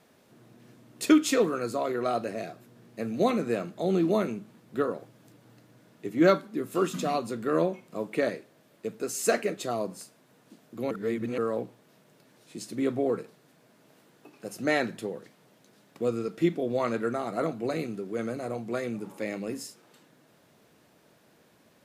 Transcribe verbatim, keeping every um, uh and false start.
Two children is all you're allowed to have. And one of them, only one girl. If you have your first child's a girl, okay. If the second child's going to be a girl, she's to be aborted. That's mandatory. Whether the people want it or not. I don't blame the women. I don't blame the families.